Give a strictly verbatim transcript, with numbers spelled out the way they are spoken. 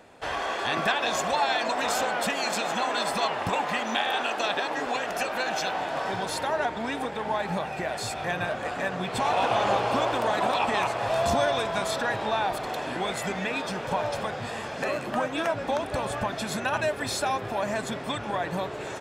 And that is why Luis Ortiz is known as the bogeyman of the heavyweight division. It will start, I believe, with the right hook, yes. And uh, and we talked about how good the right hook is. Clearly, the straight left was the major punch. But when you have both those punches, and not every southpaw has a good right hook,